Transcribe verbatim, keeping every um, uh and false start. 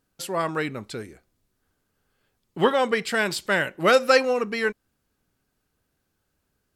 That's why I'm reading them to you. We're going to be transparent. Whether they want to be or